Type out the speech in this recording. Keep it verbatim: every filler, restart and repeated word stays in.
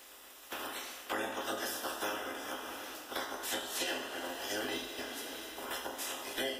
Por lo importante es tratar, ¿verdad?, la cocción siempre, no mediodía, una cocción directa.